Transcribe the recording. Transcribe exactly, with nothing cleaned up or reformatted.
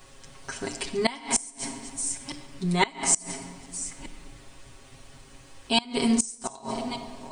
Click Next, Next, and Install.